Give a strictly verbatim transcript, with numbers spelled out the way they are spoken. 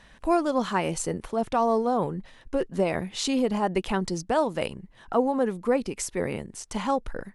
Poor little Hyacinth, left all alone, but there she had had the Countess Belvane, a woman of great experience, to help her.